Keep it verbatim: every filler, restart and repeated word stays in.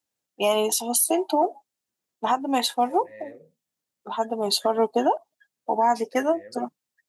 يعني فصين توم لحد ما يصفروا، تمام. لحد ما يصفروا كده. وبعد كده تروح تمام.